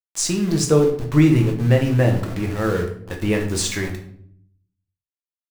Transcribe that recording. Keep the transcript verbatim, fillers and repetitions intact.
It seemed as though the breathing of many men could be heard at the end of the street.